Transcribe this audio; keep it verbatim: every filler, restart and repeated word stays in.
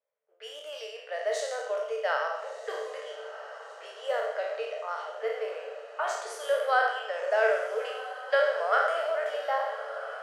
ಬೀದಿಲಿ ಪ್ರದರ್ಶನ ಕೊಡ್ತಿದ್ದ ಆ ಪುಟ್ಟ ಹುಡುಗಿ ಬಿಗಿಯಾಗಿ ಕಟ್ಟಿದ ಆ ಹಗ್ಗದ ಮೇಲೆ ಅಷ್ಟು ಸುಲಭವಾಗಿ ನಡೆದಾಡೋದು ನೋಡಿ ನಂಗೆ ಮಾತೇ ಹೊರಡ್ಲಿಲ್ಲ.